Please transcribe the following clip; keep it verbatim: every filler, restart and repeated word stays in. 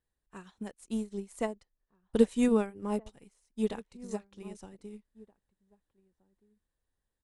Ah, that's easily said. But if you were in my place, you'd act exactly as I do.